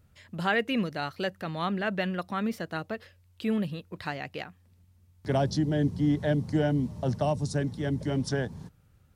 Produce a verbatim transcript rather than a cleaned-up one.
भारतीय मुदाखलत का मामला बैनुल-अक़वामी सतह पर क्यों नहीं उठाया गया? कराची में इनकी M Q M Altaf Hussain की एम क्यू एम से